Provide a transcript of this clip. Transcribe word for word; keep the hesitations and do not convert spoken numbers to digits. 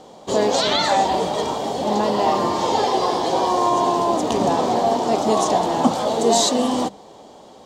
Thursday and Friday. And Monday. It's pretty bad. My kid's done that. Does she...